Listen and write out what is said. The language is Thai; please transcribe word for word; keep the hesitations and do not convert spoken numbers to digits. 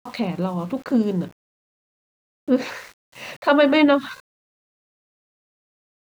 แขนเราอะทุกคืนน่ะ ทำไมไม่เนาะ